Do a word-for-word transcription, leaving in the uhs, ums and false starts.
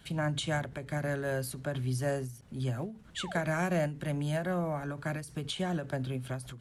financiar pe care îl supervizez eu și care are în premieră o alocare specială pentru infrastructură.